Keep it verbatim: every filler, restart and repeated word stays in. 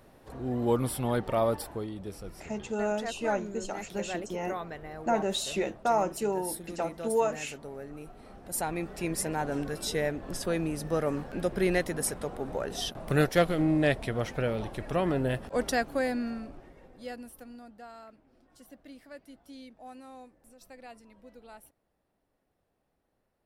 U odnosu na ovaj pravac koji ide sad. 开车需要一个小时的时间，那儿的雪道就比较多。Pa samim tim se nadam da će svojim izborom doprineti da se to poboljša. Pa ne očekujem neke baš prevelike promene. Očekujem jednostavno da će se prihvatiti ono za šta građani budu glasali.